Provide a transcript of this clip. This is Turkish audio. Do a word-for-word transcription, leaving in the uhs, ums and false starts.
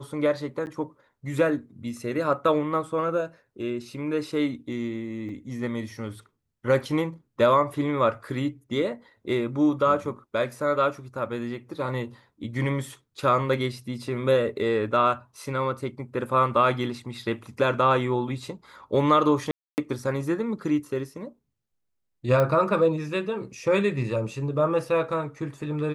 olsun gerçekten çok güzel bir seri. Hatta ondan sonra da e, şimdi de şey e, izlemeyi düşünüyoruz. Rocky'nin devam filmi var, Creed diye. E, bu Hı daha hı. çok belki sana daha çok hitap edecektir. Hani e, günümüz çağında geçtiği için ve e, daha sinema teknikleri falan daha gelişmiş, replikler daha iyi olduğu için onlar da hoşuna gidecektir. Sen izledin mi Creed serisini? Ya kanka ben izledim. Şöyle diyeceğim. Şimdi ben mesela kanka kült filmleri